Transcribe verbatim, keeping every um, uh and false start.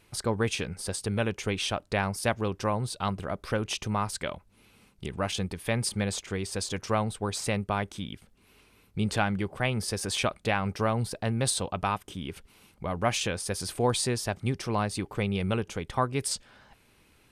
Skorichyn says the military shot down several drones on their approach to Moscow. The Russian Defense Ministry says the drones were sent by Kyiv. Meantime, Ukraine says it shot down drones and missiles above Kyiv, while Russia says its forces have neutralized Ukrainian military targets